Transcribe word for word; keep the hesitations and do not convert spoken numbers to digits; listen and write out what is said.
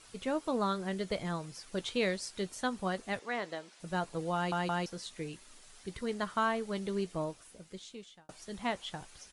He drove along under the elms, which here stood somewhat at random about the wide street, between the high, windowy bulks of the shoe shops and hat shops.